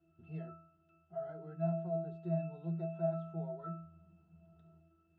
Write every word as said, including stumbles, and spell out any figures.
here. All right, we're now focused in. We'll look at fast forward.